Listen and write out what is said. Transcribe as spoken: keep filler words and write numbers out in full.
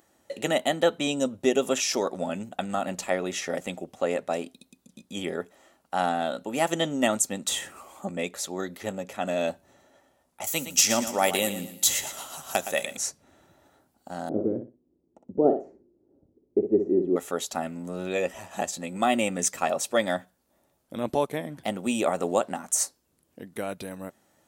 Going to end up being a bit of a short one. I'm not entirely sure. I think we'll play it by ear. Uh, but we have an announcement to make, so we're going to kind of, I think, I think jump, jump right, right into things. Uh, okay. But if this is your first time listening, my name is Kyle Springer. And I'm Paul Kang. And we are the Whatnots. You're goddamn right.